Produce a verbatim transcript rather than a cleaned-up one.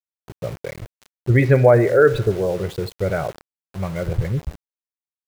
something. The reason why the herbs of the world are so spread out, among other things,